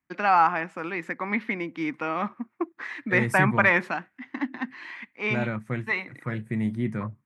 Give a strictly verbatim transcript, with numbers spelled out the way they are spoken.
trabajo, eso lo hice con mi finiquito de Eh, esta sí, po, empresa. Y claro, fue el, sí, fue el finiquito.